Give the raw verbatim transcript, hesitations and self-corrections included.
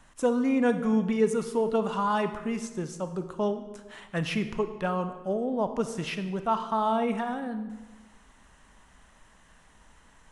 Selena Gooby is a sort of high priestess of the cult, and she put down all opposition with a high hand.